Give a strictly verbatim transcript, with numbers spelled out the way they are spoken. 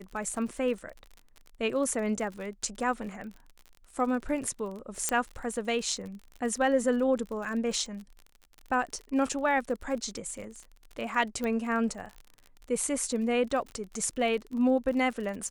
by some favourite, they also endeavoured to govern him, from a principle of self-preservation as well as a laudable ambition. But, not aware of the prejudices they had to encounter, this system they adopted displayed more benevolence